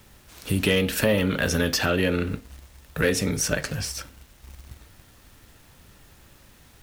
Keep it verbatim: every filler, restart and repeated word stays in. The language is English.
He gained fame as an Italian racing cyclist.